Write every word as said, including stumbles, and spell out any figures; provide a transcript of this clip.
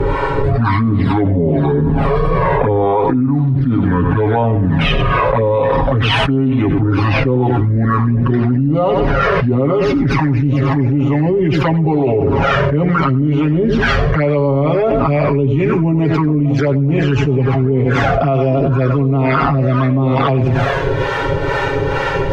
Josep Ramon. Uh, era un tema que abans uh, es feia però s'estava com una mica oblidat i ara és com si es posés de nou i està en valor. Eh? A més a més, cada vegada uh, la gent ho ha naturalitzat més, això de poder uh, de, de donar, de mamar als